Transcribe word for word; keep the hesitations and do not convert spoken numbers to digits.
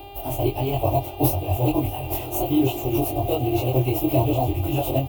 Installé à l'aéroport, au sein de la forêt communale. cinq milliers de chiffres de jour, cinquante tonnes de déchets récoltés, stockés en urgence depuis plusieurs semaines,